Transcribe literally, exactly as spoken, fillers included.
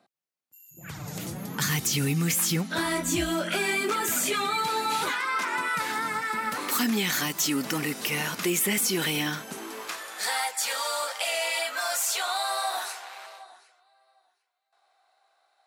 Radio Émotion. Radio Émotion. Première radio dans le cœur des Azuréens. Radio Émotion.